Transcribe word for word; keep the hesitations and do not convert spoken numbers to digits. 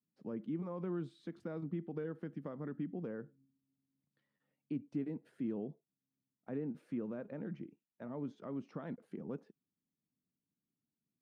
Like, even though there was six thousand people there, fifty-five hundred people there, it didn't feel, I didn't feel that energy. And I was, I was trying to feel it.